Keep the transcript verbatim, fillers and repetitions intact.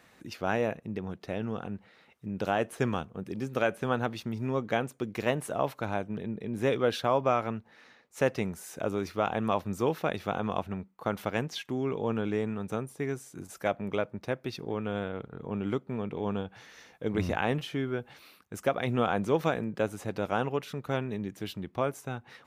Ich war ja in dem Hotel nur an in drei Zimmern. Und in diesen drei Zimmern habe ich mich nur ganz begrenzt aufgehalten, in, in sehr überschaubaren Settings. Also ich war einmal auf dem Sofa, ich war einmal auf einem Konferenzstuhl ohne Lehnen und sonstiges. Es gab einen glatten Teppich ohne, ohne Lücken und ohne irgendwelche mhm. Einschübe. Es gab eigentlich nur ein Sofa, in das es hätte reinrutschen können, in die, zwischen die Polster.